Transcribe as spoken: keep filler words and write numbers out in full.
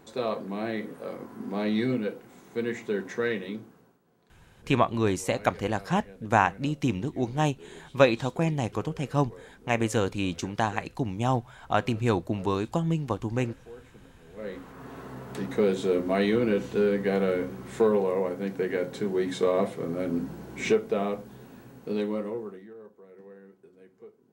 My, uh, my unit finished their training. Thì mọi người sẽ cảm thấy là khát và đi tìm nước uống ngay. Vậy thói quen này có tốt hay không? Ngay bây giờ thì chúng ta hãy cùng nhau uh, tìm hiểu cùng với Quang Minh và Thu Minh. Because uh, my unit uh, got a furlough, I think they got two weeks off and then shipped out and they went over to Europe right away and they put